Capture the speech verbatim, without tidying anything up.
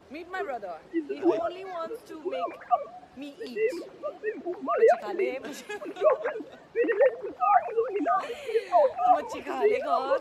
Meet my brother. He only wants to make me eat. Machi khale, machi khale, God.